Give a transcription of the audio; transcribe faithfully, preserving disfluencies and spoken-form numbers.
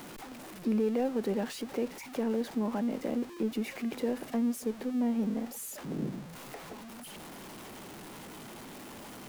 Il est l'œuvre de l'architecte Carlos Mora Nadal et du sculpteur Aniceto Marinas.